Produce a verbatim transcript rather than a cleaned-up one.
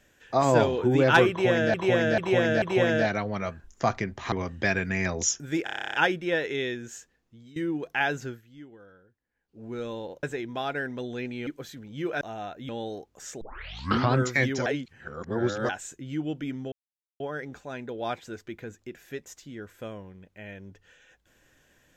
Oh, so whoever the idea, coined that, idea, coined that, idea, coined that, idea, coined that, I want to fucking pile a bed of nails. The idea is you as a viewer will, as a modern millennial, excuse me, you uh, you'll content viewer, yes, you will be more, more inclined to watch this because it fits to your phone, and